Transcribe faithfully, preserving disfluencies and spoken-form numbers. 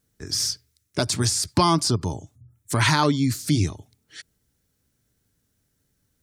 that's responsible for how you feel.